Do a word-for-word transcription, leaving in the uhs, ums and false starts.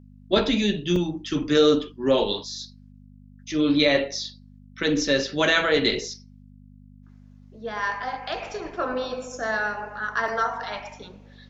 What do you do to build roles? Juliet, princess, whatever it is. Yeah, uh, acting for me, it's um, I I love acting.